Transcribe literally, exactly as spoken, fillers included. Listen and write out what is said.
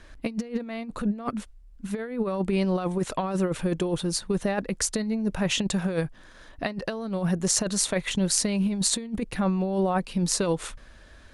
Indeed, a man could not very well be in love with either of her daughters without extending the passion to her, and Eleanor had the satisfaction of seeing him soon become more like himself.